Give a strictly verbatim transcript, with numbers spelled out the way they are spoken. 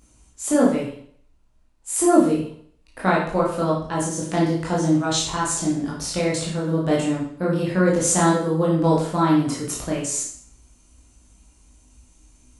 "Sylvie! Sylvie!" cried poor Philip as his offended cousin rushed past him and upstairs to her little bedroom, where he heard the sound of the wooden bolt flying into its place.